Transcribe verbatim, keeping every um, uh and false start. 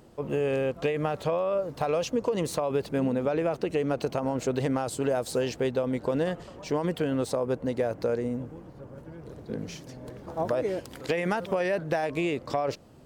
قیمت ها تلاش میکنیم ثابت بمونه، ولی وقتی قیمت تمام شده محصول افزایش پیدا میکنه شما میتونین رو ثابت نگه دارین؟ قیمت باید دقیق کار